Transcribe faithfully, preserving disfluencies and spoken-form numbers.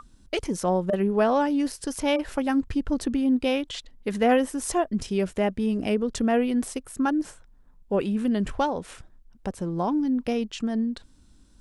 It is all very well, I used to say, for young people to be engaged, if there is a certainty of their being able to marry in six months, or even in twelve. But a long engagement...